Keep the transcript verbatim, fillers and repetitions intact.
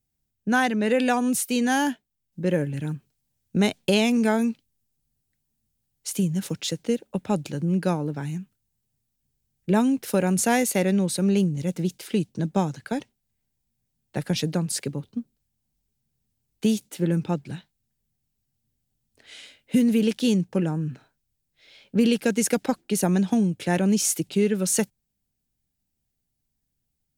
Nærmere land, Stine, brøler han. Med en gang. Stine fortsetter å padle den gale veien. Langt foran seg ser hun noe som ligner et hvitt flytende badekar. Det er kanskje danskebåten. Dit vil hun padle. Hun vil ikke inn på land. Vil ikke at de skal pakke sammen håndklær og nistekurv og sette